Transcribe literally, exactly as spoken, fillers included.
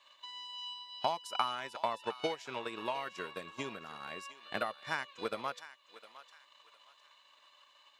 Hawks' eyes are proportionally larger than human eyes and are packed with a much